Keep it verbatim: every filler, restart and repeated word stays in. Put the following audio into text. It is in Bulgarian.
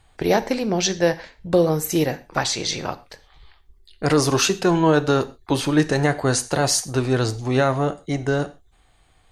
приятел ли може да балансира вашия живот? Разрушително е да позволите някоя страст да ви раздвоява и да